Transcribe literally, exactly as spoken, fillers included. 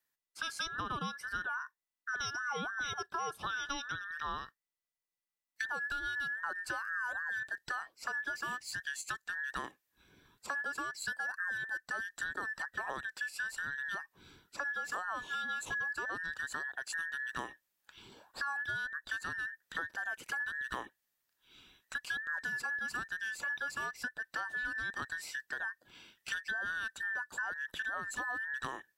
칠십 도로로 주소라. 하는 알알부터 설명입니다. 이번에는 남자 알알부터 선교사 쓰기 시작됩니다. 선교사 쓰고 알부터 들어온다 어리티 시즌이며 선교사 행위 세명자 어느께서 진행됩니다. 사업이 맞기 전에 별따라 주장됩니다. 특히 많은 선교사들이 선교사 학습부터 훈련을 받을 수 있도록 교주와의 팀박 사업이 필요한 사업입니다.